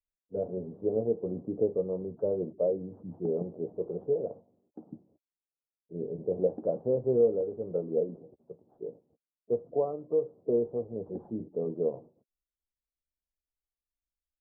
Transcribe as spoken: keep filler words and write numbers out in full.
las decisiones de política económica del país hicieron que esto creciera. Entonces la escasez de dólares en realidad hizo que esto creciera. Entonces, ¿cuántos pesos necesito yo